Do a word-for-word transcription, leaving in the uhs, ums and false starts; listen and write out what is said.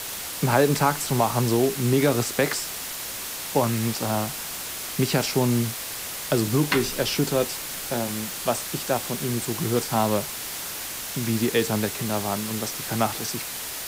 einen halben Tag zu machen, so mega Respekt. Und äh, mich hat schon also wirklich erschüttert, ähm, was ich da von ihm so gehört habe, wie die Eltern der Kinder waren und was die vernachlässigt